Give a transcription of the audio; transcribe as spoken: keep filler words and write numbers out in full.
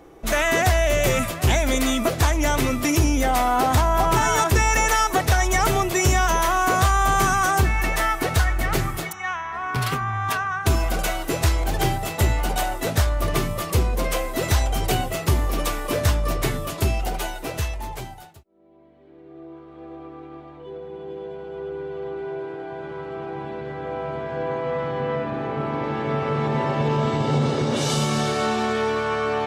ਐਵੇਂ ਨੀ ਬਤਾਈਆਂ ਮੁੰਦੀਆਂ ਤੇਰੇ ਨਾਲ ਬਤਾਈਆਂ ਮੁੰਦੀਆਂ